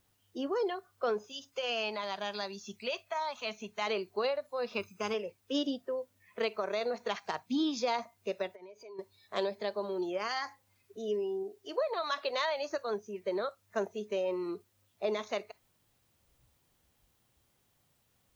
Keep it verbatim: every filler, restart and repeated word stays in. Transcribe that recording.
Y bueno, consiste en agarrar la bicicleta, ejercitar el cuerpo, ejercitar el espíritu, recorrer nuestras capillas que pertenecen a nuestra comunidad. Y, y bueno, más que nada en eso consiste, ¿no? Consiste en, en acercar